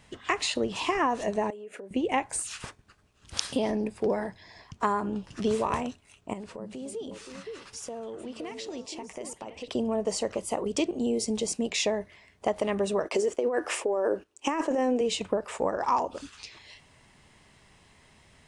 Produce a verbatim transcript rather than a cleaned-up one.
we actually have a value for Vx and for um, Vy and for V Z. So we can actually check this by picking one of the circuits that we didn't use and just make sure that the numbers work, because if they work for half of them, they should work for all of them.